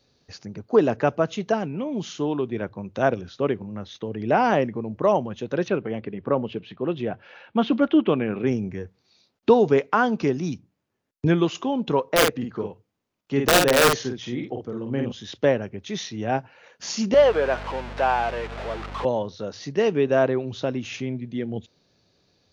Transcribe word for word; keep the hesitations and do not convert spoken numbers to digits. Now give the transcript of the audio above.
quella capacità non solo di raccontare le storie con una storyline, con un promo, eccetera, eccetera, perché anche nei promo c'è psicologia, ma soprattutto nel ring, dove anche lì, nello scontro epico che deve esserci, o perlomeno si spera che ci sia, si deve raccontare qualcosa, si deve dare un saliscendi di emozioni.